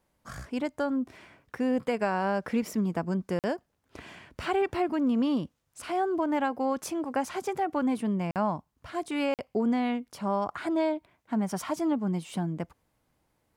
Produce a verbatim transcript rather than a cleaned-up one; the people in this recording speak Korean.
이랬던 그때가 그립습니다. 문득. 팔일팔구 님이 사연 보내라고 친구가 사진을 보내줬네요. 파주에 오늘 저 하늘 하면서 사진을 보내주셨는데